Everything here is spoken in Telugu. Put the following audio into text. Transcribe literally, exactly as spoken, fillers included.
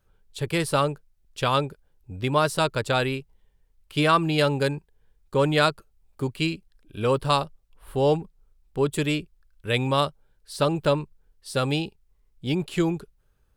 చఖేసాంగ్, చాంగ్, దిమాసా కచారి, ఖియామ్నియంగన్, కొన్యాక్, కుకి, లోథా, ఫోమ్, పోచురి, రెంగ్మా, సంగ్తమ్, సమి, యింఖ్యుంగ్.